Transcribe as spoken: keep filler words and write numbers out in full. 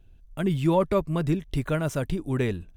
आणि युऑटॉप मधील ठिकाणासाठी उडेल.